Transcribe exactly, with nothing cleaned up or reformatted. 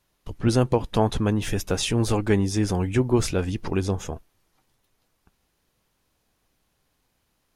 Pour plus importantes manifestations organisées en Yougoslavie pour les enfants.